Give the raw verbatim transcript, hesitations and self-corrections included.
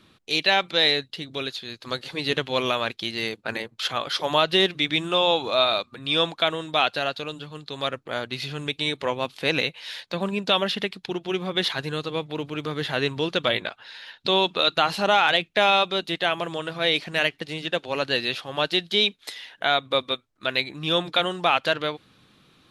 এটা বে- ঠিক বলেছো যে তোমাকে আমি যেটা বললাম আর কি, যে মানে স- সমাজের বিভিন্ন নিয়ম কানুন বা আচার আচরণ যখন তোমার ডিসিশন মেকিং এ প্রভাব ফেলে, তখন কিন্তু আমরা সেটাকে পুরোপুরিভাবে স্বাধীনতা বা পুরোপুরিভাবে স্বাধীন বলতে পারি না। তো আহ, তাছাড়া আরেকটা ব- যেটা আমার মনে হয় এখানে আরেকটা জিনিস যেটা বলা যায়, যে সমাজের যেই আহ, বা- বা- মানে নিয়ম কানুন বা আচার